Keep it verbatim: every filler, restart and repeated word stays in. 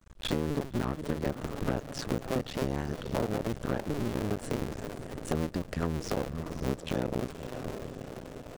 June did not forget the threats with which he had already threatened Ulysses, so he took counsel with Jove.